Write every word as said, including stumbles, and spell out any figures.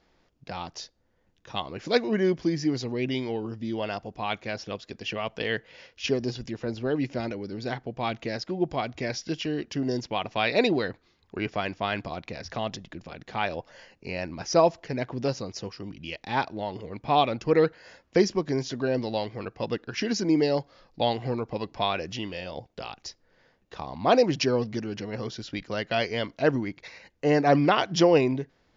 dot com. If you like what we do, please leave us a rating or review on Apple Podcasts. It helps get the show out there. Share this with your friends wherever you found it, whether it was Apple Podcasts, Google Podcasts, Stitcher, TuneIn, Spotify, anywhere where you find fine podcast content. You can find Kyle and myself. Connect with us on social media at Longhorn Pod on Twitter, Facebook, and Instagram, The Longhorn Republic, or shoot us an email, longhornrepublicpod at gmail dot com. My name is Gerald Goodrich. I'm your host this week, like I am every week, and I'm not joined